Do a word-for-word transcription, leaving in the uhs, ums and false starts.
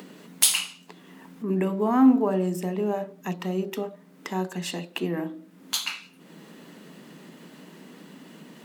Mdogo wangu aliyezaliwa ataitwa Taka Shakira.